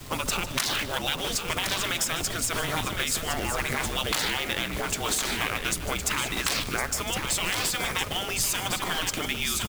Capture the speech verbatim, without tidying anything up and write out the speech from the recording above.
on the top four levels, but that doesn't make sense considering how the base form already has level nine, and we're to assume that at this point ten is the maximum. So I'm assuming that only some of the cards can be used